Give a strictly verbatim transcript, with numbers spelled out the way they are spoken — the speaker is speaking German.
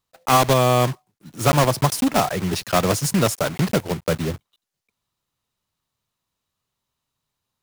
Aber sag mal, was machst du da eigentlich gerade? Was ist denn das da im Hintergrund bei dir?